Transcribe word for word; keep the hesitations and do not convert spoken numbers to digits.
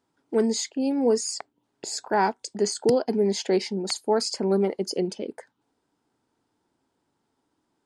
When the scheme was scrapped, the school administration was forced to limit its intake.